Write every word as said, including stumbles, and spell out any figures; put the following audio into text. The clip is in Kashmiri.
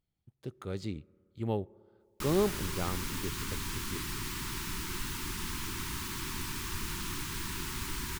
تہٕ قٲضی یِمو کٲم انجام دِژ أکۍ سٕنٛدِ